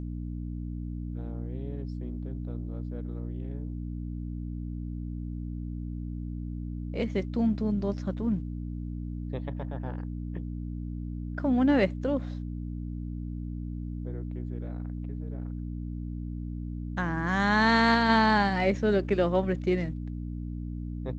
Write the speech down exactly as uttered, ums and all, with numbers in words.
A ver, estoy intentando hacerlo bien. Ese tun tun dos atún. Como un avestruz. ¿Pero qué será? ¿Qué será? Ah, eso es lo que los hombres tienen.